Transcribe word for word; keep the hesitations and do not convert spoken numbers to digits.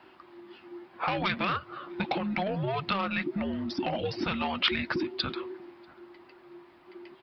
However, the condor modalic norms are also largely accepted.